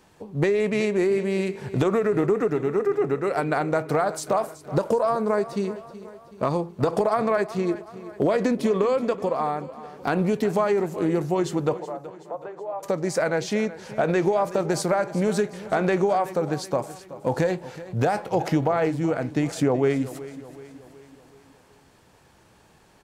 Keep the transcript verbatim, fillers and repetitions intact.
baby, baby, and, and that rat stuff. The Quran right here. Oh, the Quran right here. Why didn't you learn the Quran and beautify your, your voice with the Quran? But they go after this anashid, and they go after this rat music, and they go after this stuff. Okay? That occupies you and takes you away